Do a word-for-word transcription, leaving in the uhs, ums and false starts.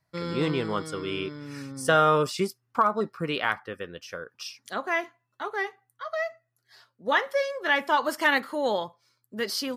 communion mm. once a week. So she's probably pretty active in the church. Okay. Okay. Okay. One thing that I thought was kind of cool that she